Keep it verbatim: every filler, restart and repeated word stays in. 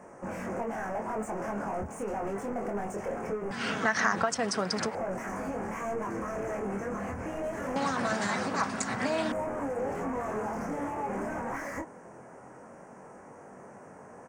ปัญหาและความสำคัญของสิ่งเหล่านี้ที่มันกำลังจะเกิดขึ้นนะคะก็เชิญชวนทุกๆคนค่ะเห็นใครแบบมางานนี้จะแฮปปี้ไหมคะเวลามางานที่แบบเล่น